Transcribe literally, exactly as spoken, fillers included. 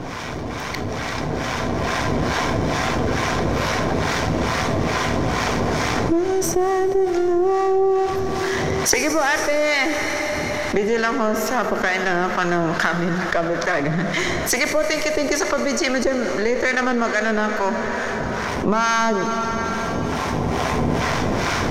Sige po ate. Video lang ko sa pagkain lang ako ng kamil. Kamil talaga. Sige po, thank you, thank you sa pag-video mo dyan. Later naman mag-ano na ako. Mag...